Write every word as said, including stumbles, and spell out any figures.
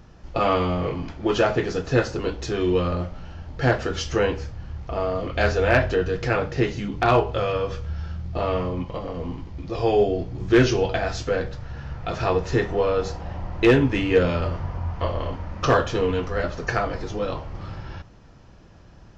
um, which I think is a testament to uh, Patrick's strength um, as an actor to kind of take you out of um, um, the whole visual aspect of how the Tick was in the uh, um, cartoon and perhaps the comic as well.